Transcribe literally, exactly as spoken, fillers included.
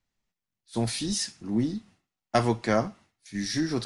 Son fils, Louis, avocat, fut juge au tribunal.